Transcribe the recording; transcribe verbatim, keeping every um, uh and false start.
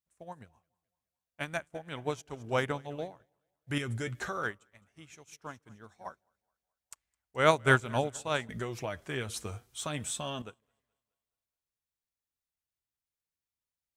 formula. And that formula was to wait on the Lord. Be of good courage, and he shall strengthen your heart. Well, there's an old saying that goes like this: the same sun that